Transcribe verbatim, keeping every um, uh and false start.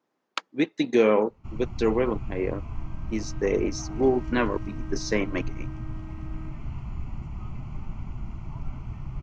With the girl with the ribbon hair, his days would never be the same again.